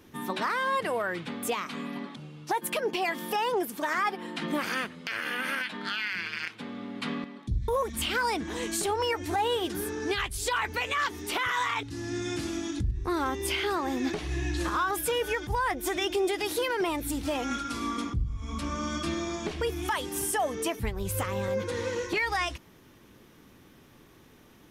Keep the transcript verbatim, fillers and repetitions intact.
Vlad or Dad? Let's compare fangs, Vlad. Oh, Talon, show me your blades. Not sharp enough, Talon! Aw, oh, Talon. I'll save your blood so they can do the hemomancy thing. We fight so differently, Scion. You're like...